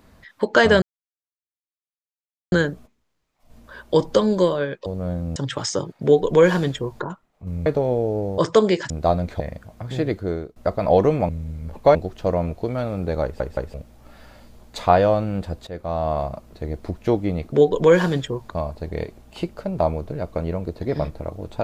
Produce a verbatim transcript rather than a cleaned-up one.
홋카이도는 어떤 걸 저는 가장 좋았어? 뭐, 뭘 하면 좋을까? 음, 홋카이도 어떤 게 가장 나는 겨... 확실히 음. 그 약간 얼음 왕국처럼 꾸며놓은 데가 있어 있어. 자연 자체가 되게 북쪽이니까 뭐, 뭘 하면 좋을까? 되게 키 큰 나무들 약간 이런 게 되게 많더라고.